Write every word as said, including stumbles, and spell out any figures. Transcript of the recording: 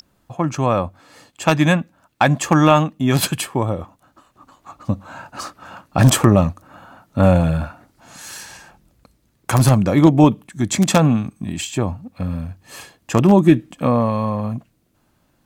헐 좋아요. 차디는 안촐랑이어서 좋아요. 안촐랑. 에. 감사합니다. 이거 뭐 그 칭찬이시죠? 에. 저도 뭐 이렇게 어,